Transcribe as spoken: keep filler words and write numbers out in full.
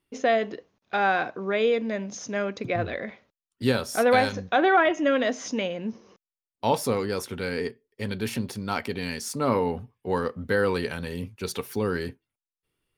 said uh, rain and snow together. Yes. Otherwise, otherwise known as Snain. Also, yesterday, in addition to not getting any snow, or barely any, just a flurry,